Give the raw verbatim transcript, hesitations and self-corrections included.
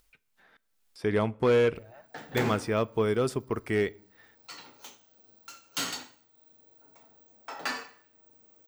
Sería un poder demasiado poderoso porque